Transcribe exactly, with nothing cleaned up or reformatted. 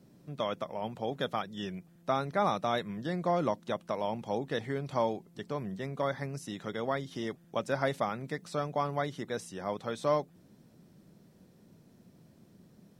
代特朗普嘅發言，但加拿大唔應該落入特朗普嘅圈套，亦都唔應該輕視佢嘅威脅，或者喺反擊相關威脅嘅時候退縮。